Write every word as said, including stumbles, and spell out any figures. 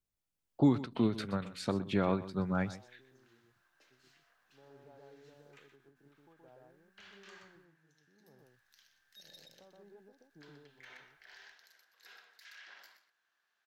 Curto, curto, mano, sala de aula e tudo mais. Mas aí já eu tô sem acordar e eu tô lembrando disso aqui, mano. É, talvez até queira, mano.